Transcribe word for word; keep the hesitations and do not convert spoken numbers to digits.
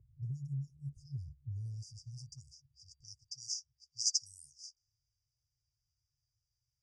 Yes, his hesitation, his back attention, his tears.